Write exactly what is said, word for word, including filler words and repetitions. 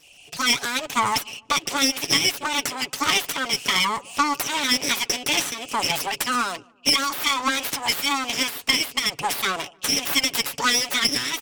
Play encore that claims those words were close to a sale full-time as a condition for his return. He also wants to assume his spaceman persona. Gene Simmons explains on